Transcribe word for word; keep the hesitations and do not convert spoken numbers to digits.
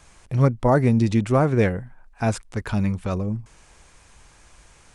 "And what bargain did you drive there?" asked the cunning fellow.